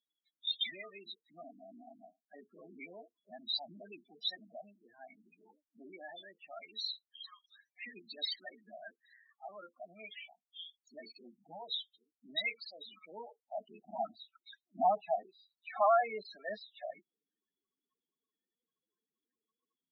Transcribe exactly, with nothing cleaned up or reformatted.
There is, no, no, no, no. I told you, when somebody puts a gun behind you, do you have a choice? Just like that, our conviction, like a ghost, makes us do what it wants. No choice. Choiceless choice.